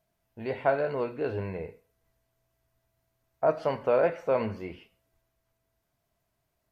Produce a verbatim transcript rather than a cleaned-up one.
Liḥala n urgaz-nni ad tenṭer akter n zik.